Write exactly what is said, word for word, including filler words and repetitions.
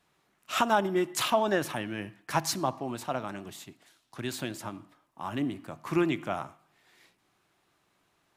하나님의 차원의 삶을 같이 맛보며 살아가는 것이 그리스도인 삶 아닙니까? 그러니까